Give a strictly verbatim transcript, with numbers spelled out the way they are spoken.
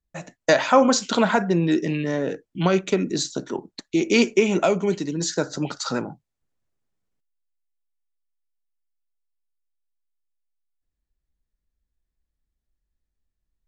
حاول مثلا تقنع حد ان ان مايكل از ذا جوت. ايه ايه ايه الارجيومنت اللي الناس كده ممكن تستخدمه؟